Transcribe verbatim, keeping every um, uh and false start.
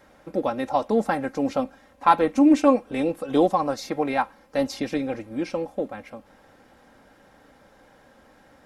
不管那套都翻译成终生，他被终生流流放到西伯利亚，但其实应该是余生后半生。